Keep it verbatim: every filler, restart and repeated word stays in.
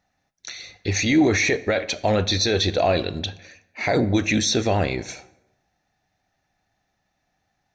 If you were shipwrecked on a deserted island, how would you survive?